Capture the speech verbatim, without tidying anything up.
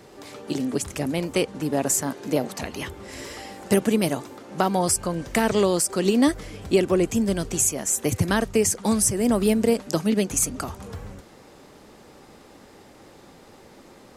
y lingüísticamente diversa de Australia. Pero primero, vamos con Carlos Colina y el boletín de noticias de este martes once de noviembre de dos mil veinticinco.